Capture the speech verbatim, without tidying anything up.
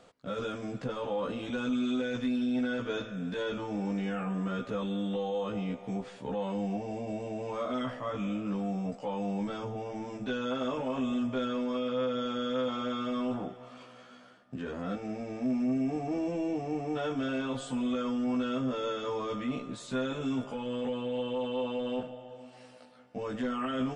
ألم تر إلى الذين بدلوا نعمة الله كفرا وأحلوا قومهم دار البوار جهنم يصلونها وبئس القرار وجعلوا